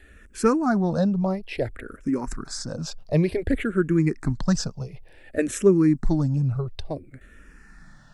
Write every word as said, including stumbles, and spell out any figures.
So I will end my chapter, the authoress says, and we can picture her doing it complacently and slowly pulling in her tongue.